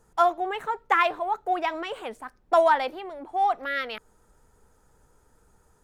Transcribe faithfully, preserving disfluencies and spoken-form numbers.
เออกูไม่เข้าใจเพราะว่ากูยังไม่เห็นสักตัวเลยที่มึงพูดมาเนี่ย